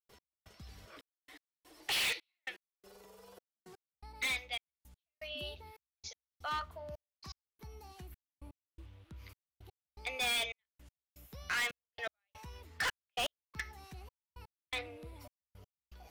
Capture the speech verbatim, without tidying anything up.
And then cherry, sparkles. And then I'm gonna write cupcake. And